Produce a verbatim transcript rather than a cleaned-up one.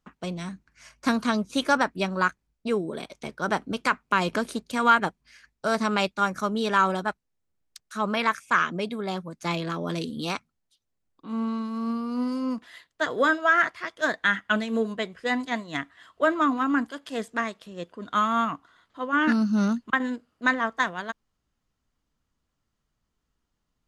ไปนะทางทางที่ก็แบบยังรักอยู่แหละแต่ก็แบบไม่กลับไปก็คิดแค่ว่าแบบเออทำไมตอนเขามีเราแล้วแบบเขาไม่รักษาไม่ดูแลหัวใจเราอะไรอย่างเงี้ยอืมแต่อ้วนว่าถ้าเกิดอะเอาในมุมเป็นเพื่อนกันเนี่ยอ้วนมองว่ามันก็เคส บาย เคสคุณอ้อเพราะว่าอือฮึมันมันแล้วแต่ว่าเรา